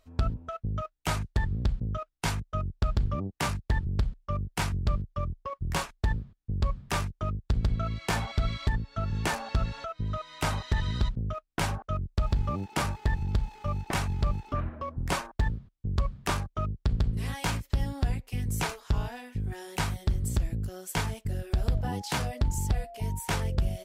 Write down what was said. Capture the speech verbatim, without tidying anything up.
Short circuits like it.